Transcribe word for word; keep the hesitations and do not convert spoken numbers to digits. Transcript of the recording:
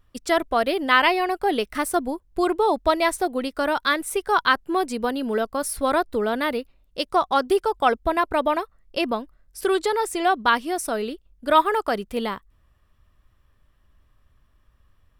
Lecture ପରେ ନାରାୟଣଙ୍କ ଲେଖାସବୁ ପୂର୍ବ ଉପନ୍ୟାସଗୁଡ଼ିକର ଆଂଶିକ ଆତ୍ମଜୀବନୀମୂଳକ ସ୍ୱର ତୁଳନାରେ ଏକ ଅଧିକ କଳ୍ପନାପ୍ରବଣ ଏବଂ ସୃଜନଶୀଳ ବାହ୍ୟ ଶୈଳୀ ଗ୍ରହଣ କରିଥିଲା ।